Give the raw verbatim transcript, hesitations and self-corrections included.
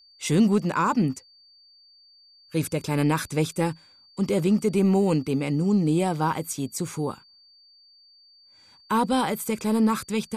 »Schönen guten Abend«, rief der kleine Nachtwächter, und er winkte dem Mond, dem er nun näher war als je zuvor. Aber als der kleine Nachtwächter